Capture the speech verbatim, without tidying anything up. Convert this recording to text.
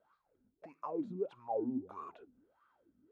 The ultimate moral good.